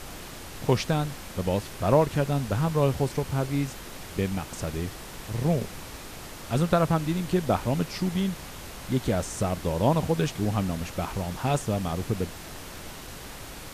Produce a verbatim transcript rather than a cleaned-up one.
کشتند و باز فرار کردند به همراه خسرو پرویز به مقصد روم. از اون طرف هم دیدیم که بهرام چوبین یکی از سرداران خودش که او هم نامش بهرام هست و معروف به